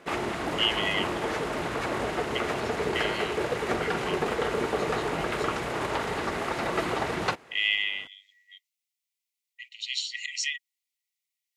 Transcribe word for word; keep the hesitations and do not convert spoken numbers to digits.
Entonces, ese,